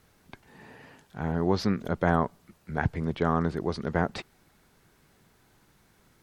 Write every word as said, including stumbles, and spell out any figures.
Uh, it wasn't about mapping the jhanas, it wasn't about